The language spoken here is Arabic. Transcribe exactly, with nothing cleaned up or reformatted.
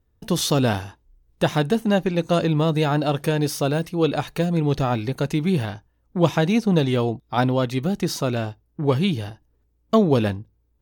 الصلاة. تحدثنا في اللقاء الماضي عن أركان الصلاة والأحكام المتعلقة بها، وحديثنا اليوم عن واجبات الصلاة، وهي: أولا